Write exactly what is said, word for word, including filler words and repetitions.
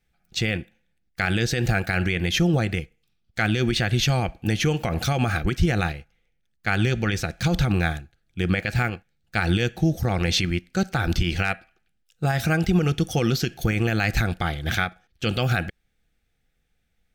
เช่นการเลือกเส้นทางการเรียนในช่วงวัยเด็กการเลือกวิชาที่ชอบในช่วงก่อนเข้ามหาวิทยาลัยการเลือกบริษัทเข้าทำงานหรือแม้กระทั่งการเลือกคู่ครองในชีวิตก็ตามทีครับหลายครั้งที่มนุษย์ทุกคนรู้สึกเคว้งและไร้ทางไปนะครับจนต้องหัน